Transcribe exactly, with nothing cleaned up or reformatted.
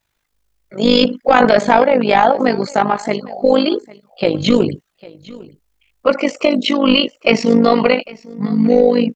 Y cuando es abreviado, me gusta más el Juli que el Yuli. Porque es que el Julie es un nombre muy